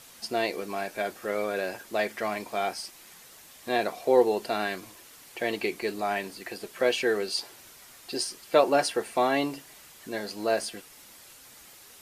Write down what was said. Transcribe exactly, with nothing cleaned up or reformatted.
last night with my iPad Pro at a life drawing class, and I had a horrible time trying to get good lines because the pressure was just felt less refined and there was less